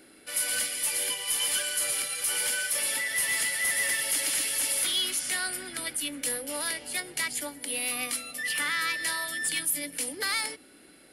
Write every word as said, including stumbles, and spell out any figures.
一声落尽的我睁大双眼，茶楼酒肆铺满。